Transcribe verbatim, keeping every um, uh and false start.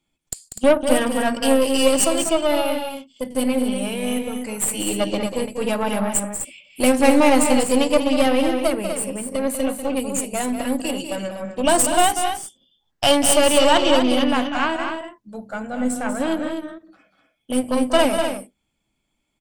Yo quiero, pero y, y eso de que de, de tener miedo, que si la tiene que pullar varias veces. La enfermera se lo tiene que pullar veinte veces, veinte veces lo pullan y se quedan tranquilitas. ¿No? Tú las ves en seriedad y le miran la cara, buscándole esa vena. La encontré.